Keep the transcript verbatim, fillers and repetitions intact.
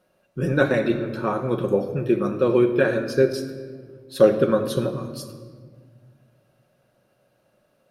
Wenn nach einigen Tagen oder Wochen die Wanderröte einsetzt, sollte man zum Arzt.